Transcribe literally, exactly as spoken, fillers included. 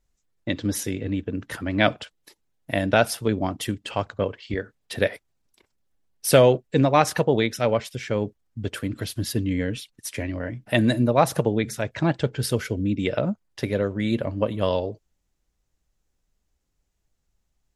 intimacy, and even coming out. And that's what we want to talk about here today. So in the last couple of weeks, I watched the show between Christmas and New Year's. It's January. And in the last couple of weeks, I kind of took to social media to get a read on what y'all